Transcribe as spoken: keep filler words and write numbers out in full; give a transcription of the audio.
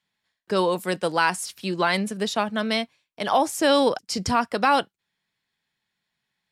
go over the last few lines of the Shahnameh, and also to talk about